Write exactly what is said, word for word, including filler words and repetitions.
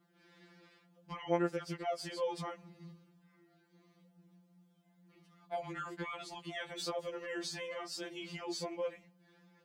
But I wonder if that's what God sees all the time. I wonder if God is looking at himself in a mirror, seeing us, and he heals somebody.